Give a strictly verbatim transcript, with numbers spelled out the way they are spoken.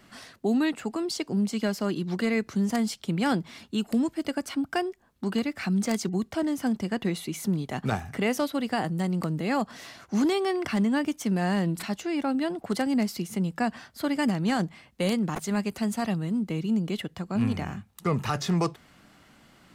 몸을 조금씩 움직여서 이 무게를 분산시키면 이 고무 패드가 잠깐 무게를 감지하지 못하는 상태가 될 수 있습니다. 네. 그래서 소리가 안 나는 건데요. 운행은 가능하겠지만 자주 이러면 고장이 날 수 있으니까 소리가 나면 맨 마지막에 탄 사람은 내리는 게 좋다고 합니다. 음, 그럼 닫힌 버튼